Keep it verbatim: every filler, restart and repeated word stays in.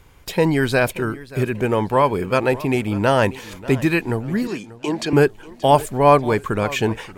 ten years after it had been on Broadway, about nineteen eighty-nine. They did it in a really intimate off-Broadway production,